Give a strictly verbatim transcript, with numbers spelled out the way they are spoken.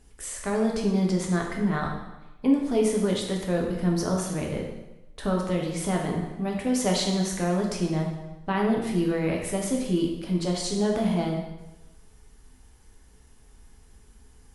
Scarlatina does not come out, in the place of which the throat becomes ulcerated. twelve thirty-seven. Retrocession of scarlatina, violent fever, excessive heat, congestion of the head,